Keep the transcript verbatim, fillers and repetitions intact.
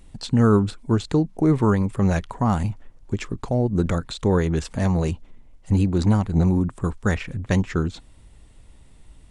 Its nerves were still quivering from that cry, which recalled the dark story of his family, and he was not in the mood for fresh adventures.